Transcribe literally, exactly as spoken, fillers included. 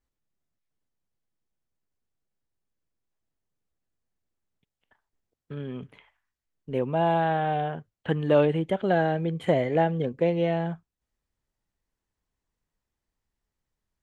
Ừ. Nếu mà thuận lợi thì chắc là mình sẽ làm những cái